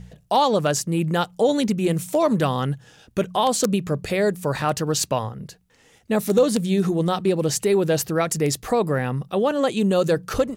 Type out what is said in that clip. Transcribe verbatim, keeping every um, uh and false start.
All of us need not only to be informed on, but also be prepared for how to respond. Now, for those of you who will not be able to stay with us throughout today's program, I want to let you know there couldn't